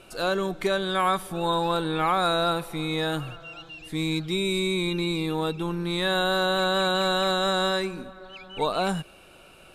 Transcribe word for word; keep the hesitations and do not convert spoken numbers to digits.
أسألك العفو والعافية في ديني ودنياي وأهلي